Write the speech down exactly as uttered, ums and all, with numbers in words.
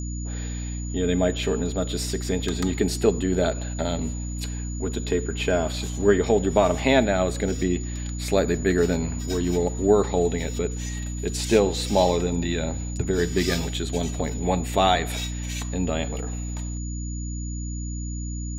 You know, they might shorten as much as six inches, and you can still do that um, with the tapered shafts. Where you hold your bottom hand now is going to be slightly bigger than where you were holding it, but it's still smaller than the, uh, the very big end, which is one point one five in diameter.